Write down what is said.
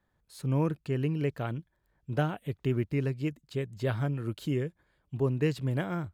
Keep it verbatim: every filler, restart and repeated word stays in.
Snorkelling ᱞᱮᱠᱟᱱ ᱫᱟᱜ activity ᱞᱟᱹᱜᱤᱫ ᱪᱮᱫ ᱡᱟᱦᱟᱱ ᱨᱩᱠᱷᱤᱭᱟᱹ ᱵᱚᱱᱫᱮᱡ ᱢᱮᱱᱟᱜᱼᱟ ?